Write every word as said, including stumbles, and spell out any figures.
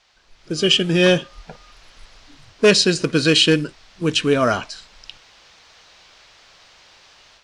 position here. This is the position which we are at.